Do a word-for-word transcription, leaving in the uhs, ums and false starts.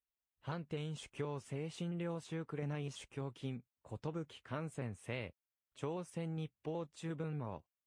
反天主教精神領袖紅主教金、寿感染性。朝鮮日報中文網。